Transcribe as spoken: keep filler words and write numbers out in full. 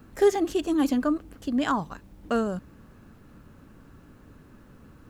คือฉันคิดยังไงฉันก็คิดไม่ออกอ่ะเออ